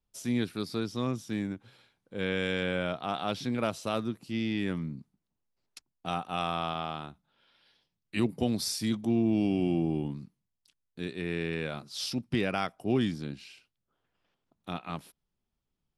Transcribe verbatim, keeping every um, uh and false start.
Sim, as pessoas são assim, né? É, a- acho engraçado que a, a- eu consigo é, é, superar coisas.